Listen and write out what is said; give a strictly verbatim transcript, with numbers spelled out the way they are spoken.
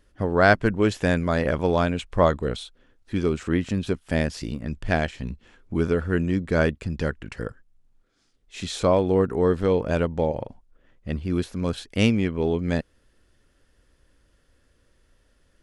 How rapid was then my Evelina's progress through those regions of fancy and passion whither her new guide conducted her. She saw Lord Orville at a ball, and he was the most amiable of men.